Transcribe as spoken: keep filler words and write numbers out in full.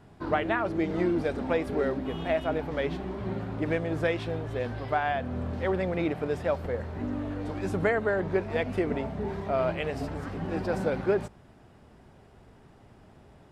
Right now it's being used as a place where we can pass out information, give immunizations, and provide everything we needed for this health fair. So it's a very, very good activity, uh, and it's, it's just a good